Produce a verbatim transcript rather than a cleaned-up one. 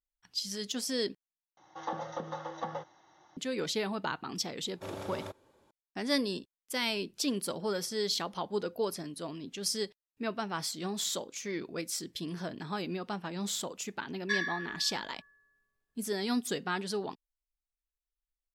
其实就是就有些人会把它绑起来，有些不会。反正你在竞走或者是小跑步的过程中，你就是没有办法使用手去维持平衡，然后也没有办法用手去把那个面包拿下来，你只能用嘴巴就是往